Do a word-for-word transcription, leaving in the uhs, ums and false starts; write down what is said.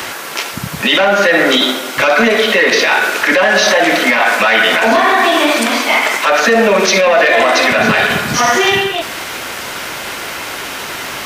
にばん線に各駅停車九段下行きが参ります。お待たせいたしました。白線の内側でお待ちください。